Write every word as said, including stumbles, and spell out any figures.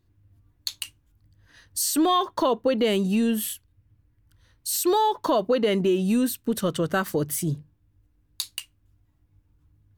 Small cup wey dem use small cup wey dem dey use put hot water for tea.